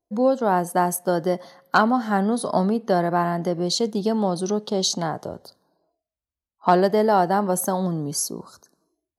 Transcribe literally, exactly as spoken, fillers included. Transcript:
برد رو از دست داده اما هنوز امید داره برنده بشه دیگه موضوع رو کش نداد. حالا دل آدم واسه اون میسوخت.